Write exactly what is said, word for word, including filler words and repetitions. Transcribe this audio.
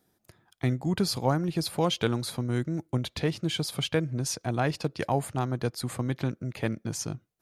Ein gutes räumliches Vorstellungsvermögen und technisches Verständnis erleichtert die Aufnahme der zu vermittelnden Kenntnisse.